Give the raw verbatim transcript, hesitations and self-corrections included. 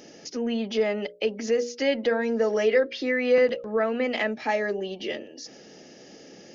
legion existed during the later period Roman Empire legions.